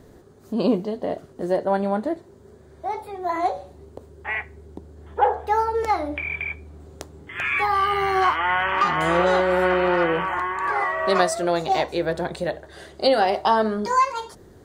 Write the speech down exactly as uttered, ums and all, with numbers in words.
You did it. Is that the one you wanted? That's the one. Don't move. Oh. They're most annoying app ever. Don't get it. Anyway, um...